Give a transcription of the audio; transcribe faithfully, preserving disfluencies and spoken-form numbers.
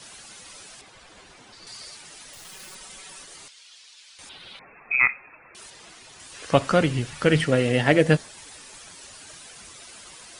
فكري فكري شوية، هي حاجة تافهة.